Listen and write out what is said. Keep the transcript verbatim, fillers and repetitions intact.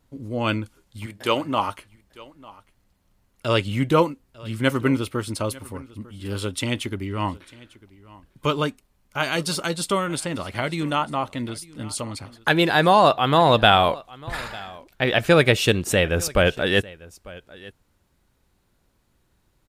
one, you don't knock. You don't knock. Like, you don't, you've never been to this person's house before. There's a chance you could be wrong. But, like, I, I just I just don't understand it. Like, how do you not knock into into someone's house? I mean, I'm all I'm all about. I'm all about. I, I feel like I shouldn't say this, but it,